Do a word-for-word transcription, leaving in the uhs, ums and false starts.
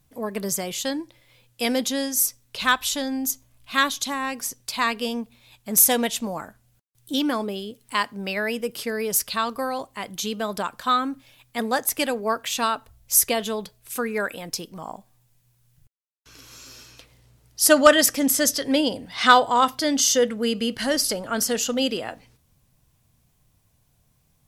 organization, images, captions, hashtags, tagging, and so much more. Email me at mary the curious cowgirl at gmail dot com and let's get a workshop scheduled for your antique mall. So what does consistent mean? How often should we be posting on social media?